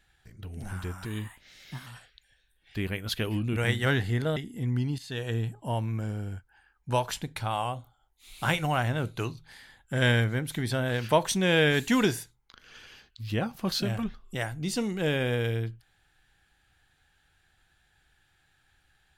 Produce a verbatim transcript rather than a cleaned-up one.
No, det, det, det er rent og skal udnytte. Jeg vil hellere en miniserie om øh, voksne Carl. Nej, nej, han er jo død. Øh, hvem skal vi så? Voksne Judith. Ja, for eksempel. Ja, ja ligesom... Øh,